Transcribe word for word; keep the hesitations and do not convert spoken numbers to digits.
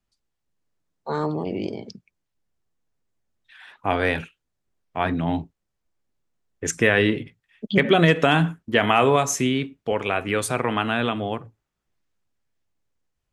Ah, muy bien. A ver, ay no, es que hay... ¿Qué planeta, llamado así por la diosa romana del amor,